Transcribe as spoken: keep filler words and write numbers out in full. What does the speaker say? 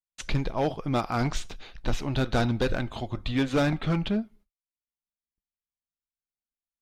Kind auch immer Angst, dass unter deinem Bett ein Krokodil sein könnte?